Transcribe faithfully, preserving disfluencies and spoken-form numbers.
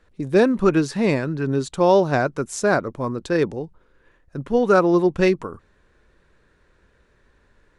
He then put his hand in his tall hat that sat upon the table, and pulled out a little paper.